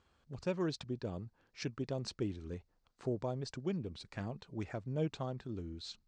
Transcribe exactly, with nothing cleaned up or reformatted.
Whatever is to be done should be done speedily, for by Mister Wyndham's account we have no time to lose.